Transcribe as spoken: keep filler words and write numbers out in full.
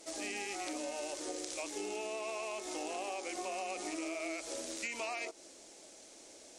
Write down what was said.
Dio, la tua soave immagine di mai